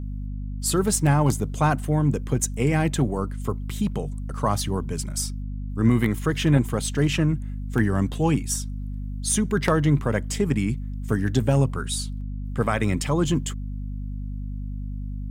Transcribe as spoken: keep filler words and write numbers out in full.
ServiceNow is the platform that puts A I to work for people across your business, removing friction and frustration for your employees, supercharging productivity for your developers, providing intelligent tools